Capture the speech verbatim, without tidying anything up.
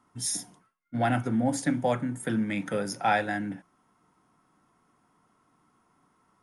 One of the most important filmmakers Ireland